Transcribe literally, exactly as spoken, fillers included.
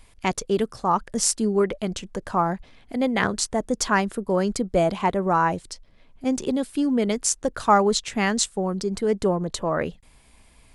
At eight o'clock, a steward entered the car and announced that the time for going to bed had arrived, and in a few minutes the car was transformed into a dormitory.